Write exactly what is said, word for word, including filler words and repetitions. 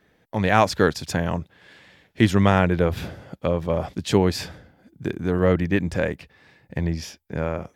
on the outskirts of town, he's reminded of of uh, the choice, the, the road he didn't take, and he's uh,